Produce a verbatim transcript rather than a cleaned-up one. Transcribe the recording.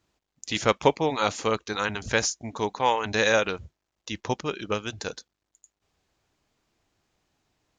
Die Verpuppung erfolgt in einem festen Kokon in der Erde; die Puppe überwintert.